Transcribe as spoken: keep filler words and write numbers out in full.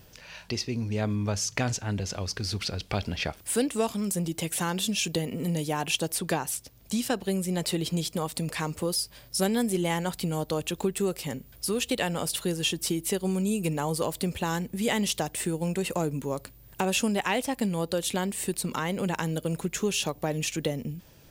Deswegen, wir haben was ganz anderes ausgesucht als Partnerschaft. Fünf Wochen sind die texanischen Studenten in der Jadestadt zu Gast. Die verbringen sie natürlich nicht nur auf dem Campus, sondern sie lernen auch die norddeutsche Kultur kennen. So steht eine ostfriesische Teezeremonie genauso auf dem Plan wie eine Stadtführung durch Oldenburg. Aber schon der Alltag in Norddeutschland führt zum einen oder anderen Kulturschock bei den Studenten.